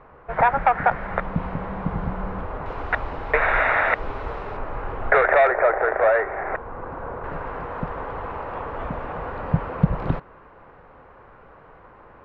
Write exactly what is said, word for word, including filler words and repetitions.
Bravo Foxtrot. Go Charlie, Charlie, Charlie.